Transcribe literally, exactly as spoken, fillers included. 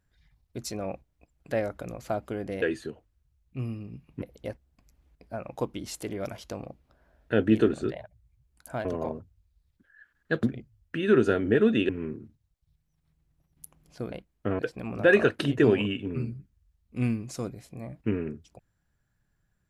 うちの大学のサークルで、いや、いいっすよ。うん、やあのコピーしてるような人もビートルズ、はい、とか。やっぱビートルズはメロディーが、うん、そうですね。もう誰か聴いてもいい。うん、うん、そうですね。うん。